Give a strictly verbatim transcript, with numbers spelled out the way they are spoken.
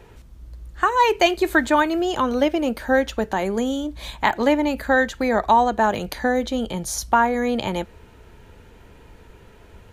Hi, thank you for joining me on Living Encouraged with Eileen. At Living Encouraged, we are all about encouraging, inspiring, and